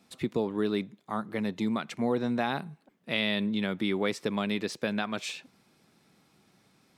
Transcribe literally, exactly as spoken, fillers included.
People really aren't going to do much more than that. And, you know, be a waste of money to spend that much